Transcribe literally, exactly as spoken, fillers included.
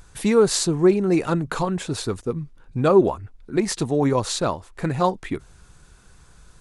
If you are serenely unconscious of them, no one, least of all yourself, can help you.